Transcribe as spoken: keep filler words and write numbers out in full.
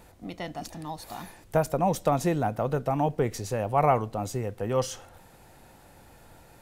Miten tästä noustaan? Tästä noustaan sillä, että otetaan opiksi se ja varaudutaan siihen, että jos